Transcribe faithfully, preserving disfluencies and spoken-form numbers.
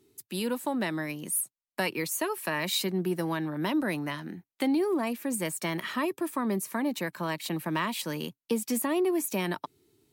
beautiful memories. But your sofa shouldn't be the one remembering them. The new life-resistant, high-performance furniture collection from Ashley is designed to withstand